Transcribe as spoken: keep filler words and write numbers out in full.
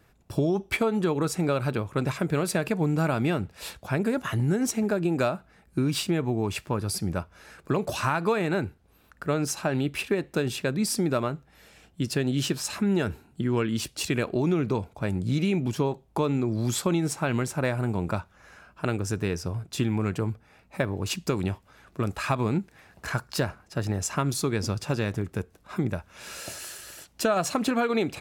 보편적으로 생각을 하죠. 그런데 한편으로 생각해 본다라면 과연 그게 맞는 생각인가 의심해보고 싶어졌습니다. 물론 과거에는 그런 삶이 필요했던 시간도 있습니다만 이천이십삼 년 유월 이십칠일의 오늘도 과연 일이 무조건 우선인 삶을 살아야 하는 건가 하는 것에 대해서 질문을 좀 해보고 싶더군요. 물론 답은 각자 자신의 삶 속에서 찾아야 될 듯 합니다. 자, 삼칠팔구 님